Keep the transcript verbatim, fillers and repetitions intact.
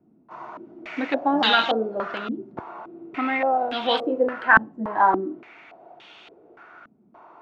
Look at that. And that's a little thingy. Oh my god. The whole season of Cats and um